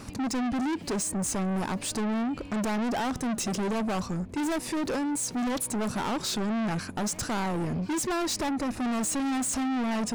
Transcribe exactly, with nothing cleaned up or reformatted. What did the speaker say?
mit dem beliebtesten Song der Abstimmung und damit auch dem Titel der Woche. Dieser führt uns, wie letzte Woche auch schon, nach Australien. Diesmal stammt er von der Singer-Songwriterin